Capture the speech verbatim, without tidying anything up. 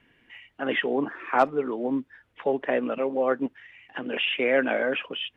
and his own have their own full-time litter warden, and they're sharing hours, which